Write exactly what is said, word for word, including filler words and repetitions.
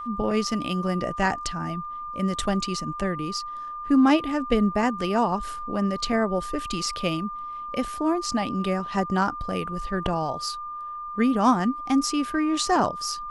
boys in England at that time, in the twenties and thirties, who might have been badly off when the terrible fifties came if Florence Nightingale had not played with her dolls. Read on and see for yourselves.